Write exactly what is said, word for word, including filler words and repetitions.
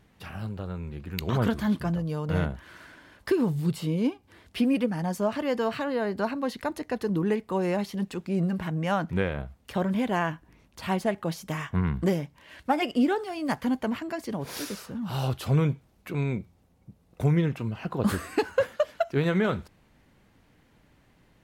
잘한다는 얘기를 너무 아, 많이 그렇다니까는요. 네. 네. 그게 뭐지? 비밀이 많아서 하루에도 하루에도 한 번씩 깜짝깜짝 놀랄 거예요 하시는 쪽이 있는 반면 네. 결혼해라. 잘 살 것이다. 음. 네. 만약 이런 여인이 나타났다면 한강 씨는 어쩌겠어요? 아, 저는 좀 고민을 좀 할 것 같아요. 왜냐면